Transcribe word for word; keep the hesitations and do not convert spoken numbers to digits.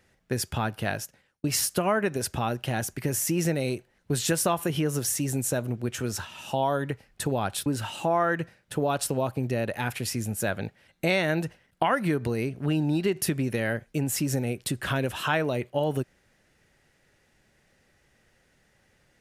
this podcast. We started this podcast because season eight was just off the heels of season seven, which was hard to watch. It was hard to watch The Walking Dead after season seven. And arguably, we needed to be there in season eight to kind of highlight all the